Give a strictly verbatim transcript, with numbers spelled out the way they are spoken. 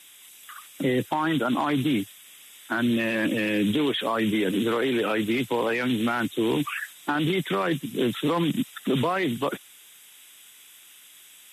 uh, find an I D, an uh, uh, Jewish I D, an Israeli I D for a young man too. And he tried uh, from by